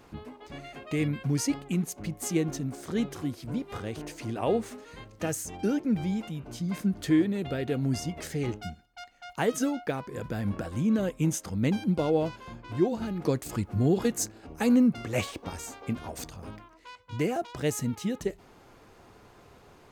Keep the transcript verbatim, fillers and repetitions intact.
Dem musikinspizienten Friedrich Wiebrecht fiel auf, dass irgendwie die tiefen Töne bei der Musik fehlten. Also gab er beim Berliner Instrumentenbauer Johann Gottfried Moritz einen Blechbass in Auftrag. Der präsentierte